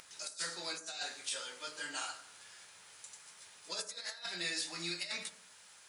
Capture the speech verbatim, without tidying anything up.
a circle inside of each other, but they're not. What's going to happen is when you import